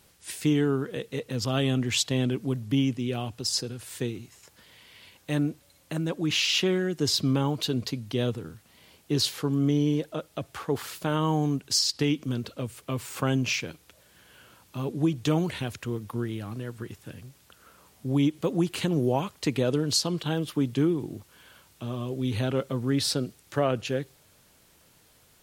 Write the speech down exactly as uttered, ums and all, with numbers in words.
Fear, as I understand it, would be the opposite of faith. And and that we share this mountain together is for me a, a profound statement of, of friendship. Uh, we don't have to agree on everything. We, but we can walk together, and sometimes we do. Uh, we had a, a recent project